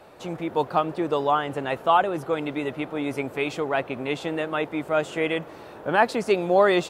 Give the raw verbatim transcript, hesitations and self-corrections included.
People come through the lines, and I thought it was going to be the people using facial recognition that might be frustrated. I'm actually seeing more issues